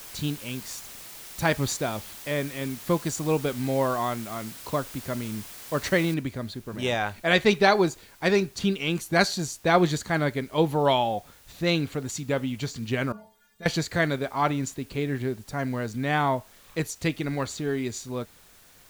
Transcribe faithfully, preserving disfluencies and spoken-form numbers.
teen angst type of stuff, and, and focus a little bit more on, on Clark becoming or training to become Superman. Yeah. And I think that was, I think teen angst, that's just, that was just kind of like an overall thing for the C W just in general. That's just kind of the audience they catered to at the time, whereas now it's taking a more serious look.